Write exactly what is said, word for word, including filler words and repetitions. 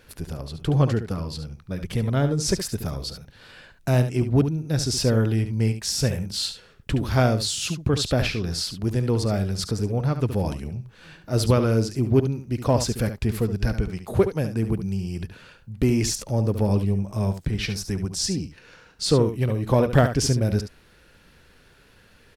fifty thousand, two hundred thousand, like the Cayman Islands, sixty thousand. And it wouldn't necessarily make sense to have super specialists within those islands because they won't have the volume, as well as it wouldn't be cost effective for the type of equipment they would need based on the volume of patients they would see. So, you know, you call it practicing medicine.